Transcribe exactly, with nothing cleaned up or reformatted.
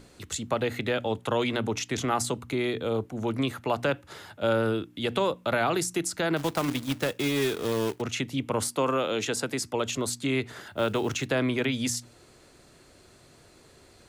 v případech jde o troj- nebo čtyřnásobky původních plateb. Je to realistické, nebo tam vidíte i určitý prostor, že se ty společnosti do určité míry jistí